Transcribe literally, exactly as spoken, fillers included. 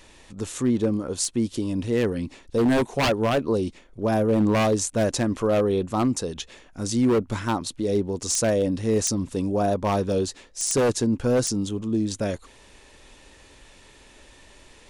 the freedom of speaking and hearing, they know quite rightly wherein lies their temporary advantage, as you would perhaps be able to say and hear something whereby those certain persons would lose their